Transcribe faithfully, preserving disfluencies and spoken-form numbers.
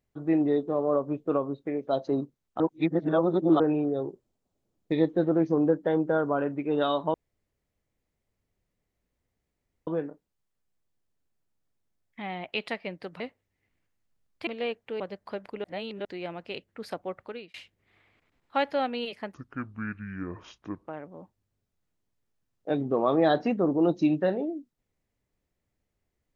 দিন যেহেতু আমার অফিস তোর অফিস থেকে কাছেই, আমি গিফট যাবো তো তুলে নিয়ে যাবো, সেক্ষেত্রে তোর ওই সন্ধ্যের টাইমটা আর বাড়ির দিকে যাওয়া হবে না। হ্যাঁ, এটা কিন্তু ভাই ঠিক মিলে একটু পদক্ষেপগুলো নাই, তুই আমাকে একটু সাপোর্ট করিস, হয়তো আমি এখান থেকে বেরিয়ে আসতে পারবো। একদম আমি আছি, তোর কোনো চিন্তা নেই।